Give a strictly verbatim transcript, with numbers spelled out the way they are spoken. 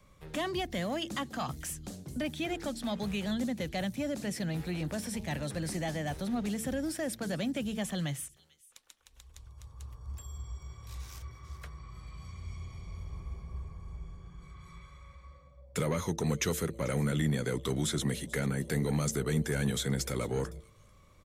Cámbiate hoy a Cox. Requiere Cox Mobile Gig Unlimited. Garantía de precio no incluye impuestos y cargos. Velocidad de datos móviles se reduce después de veinte gigas al mes. Trabajo como chofer para una línea de autobuses mexicana y tengo más de veinte años en esta labor.